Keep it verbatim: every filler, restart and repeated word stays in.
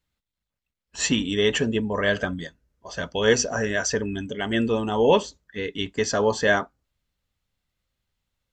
Sí, y de hecho en tiempo real también. O sea, podés eh, hacer un entrenamiento de una voz eh, y que esa voz sea